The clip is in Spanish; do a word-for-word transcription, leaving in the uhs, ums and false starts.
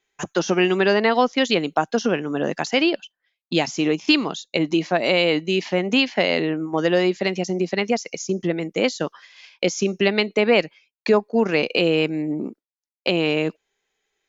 impacto sobre el número de negocios y el impacto sobre el número de caseríos. Y así lo hicimos. El diff, el diff en diff, el modelo de diferencias en diferencias es simplemente eso. Es simplemente ver qué ocurre eh, eh,